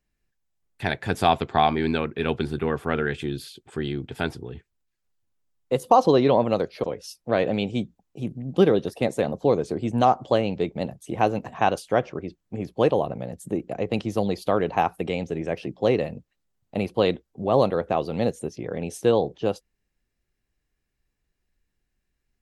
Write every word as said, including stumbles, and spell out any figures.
kind of cuts off the problem, even though it opens the door for other issues for you defensively. It's possible that you don't have another choice, right? I mean, he he literally just can't stay on the floor this year. He's not playing big minutes. He hasn't had a stretch where he's he's played a lot of minutes. The, I think he's only started half the games that he's actually played in, and he's played well under a thousand minutes this year, and he's still just